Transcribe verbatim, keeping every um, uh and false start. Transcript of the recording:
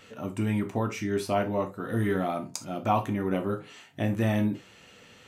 of doing your porch or your sidewalk or, or your uh, uh, balcony or whatever. And then